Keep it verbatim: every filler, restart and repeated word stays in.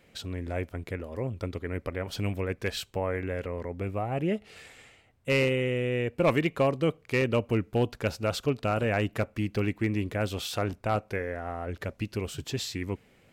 sono in live anche loro, intanto che noi parliamo, se non volete spoiler o robe varie. E però vi ricordo che dopo il podcast da ascoltare ha i capitoli, quindi in caso saltate al capitolo successivo